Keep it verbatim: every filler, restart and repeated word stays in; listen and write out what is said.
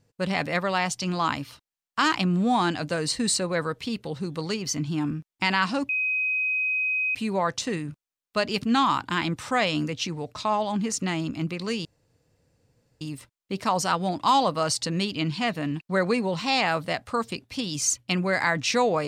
but have everlasting life. I am one of those whosoever people who believes in him, and I hope you are too. But if not, I am praying that you will call on his name and believe, because I want all of us to meet in heaven, where we will have that perfect peace and where our joy